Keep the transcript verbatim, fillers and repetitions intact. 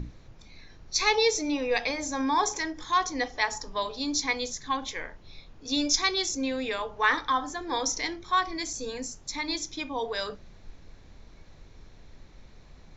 Chinese New Year is the most important festival in Chinese culture. In Chinese New Year, one of the most important things Chinese people will